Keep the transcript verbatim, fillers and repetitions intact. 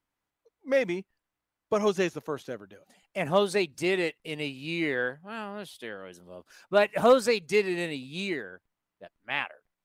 Maybe, but Jose's the first to ever do it. And Jose did it in a year. Well, there's steroids involved, but Jose did it in a year that mattered.